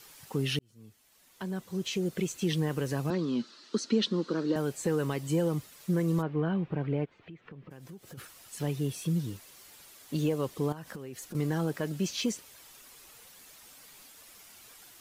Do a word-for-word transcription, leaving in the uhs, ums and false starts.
такой жизни. Она получила престижное образование, успешно управляла целым отделом, но не могла управлять списком продуктов своей семьи. Ева плакала и вспоминала, как бесчисленно